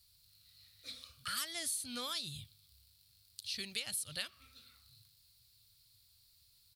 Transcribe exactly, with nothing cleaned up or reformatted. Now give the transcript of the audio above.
Alles neu. Schön wär's, oder?